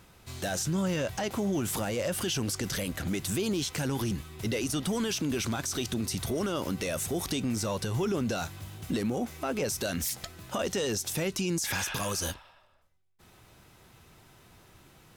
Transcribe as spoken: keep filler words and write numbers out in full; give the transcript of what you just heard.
Das neue alkoholfreie Erfrischungsgetränk mit wenig Kalorien. In der isotonischen Geschmacksrichtung Zitrone und der fruchtigen Sorte Holunder. Limo war gestern. Heute ist Veltins Fassbrause.